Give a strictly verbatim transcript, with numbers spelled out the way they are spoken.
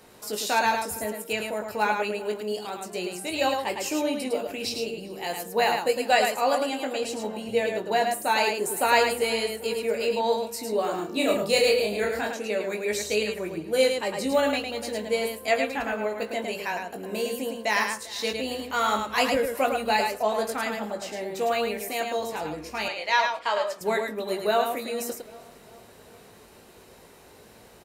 So shout out to Sensegear for collaborating with me on today's video. I truly do appreciate you as well. But you guys, all of the information will be there, the website, the sizes, if you're able to, um, you know, get it in your country or where your state or where you live. I do want to make mention of this. Every time I work with them, they have amazing fast shipping. Um, I hear from you guys all the time how much you're enjoying your samples, how you're trying it out, how it's worked really well for you. So